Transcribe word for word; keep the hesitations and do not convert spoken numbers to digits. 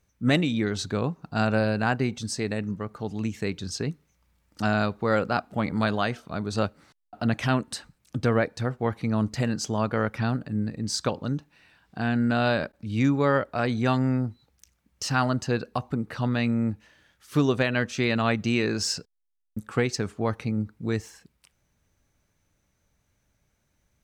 many years ago at an ad agency in Edinburgh called Leith Agency, uh, where at that point in my life, I was a an account director working on Tennent's Lager account in, in Scotland. And uh, you were a young, talented, up-and-coming, full of energy and ideas, creative, working with